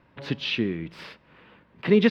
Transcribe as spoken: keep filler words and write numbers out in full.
multitudes. Can he just